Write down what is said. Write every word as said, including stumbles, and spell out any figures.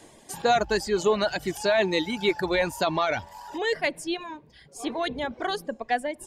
Старта сезона официальной лиги КВН «Самара». Мы хотим сегодня просто показать